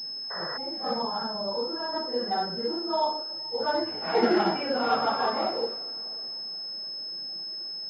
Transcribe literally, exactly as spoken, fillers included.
選手もあの大人になってるんで、あの自分のお金使えるかっていうのがまたね。